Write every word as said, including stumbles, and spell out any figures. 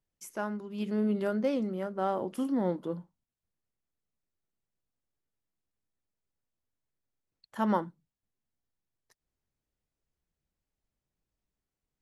İstanbul yirmi milyon değil mi ya? Daha otuz mu oldu? Tamam.